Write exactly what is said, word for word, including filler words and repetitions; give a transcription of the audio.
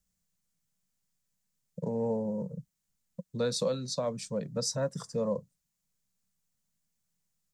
أوه. والله سؤال صعب شوي، بس هات اختيارات.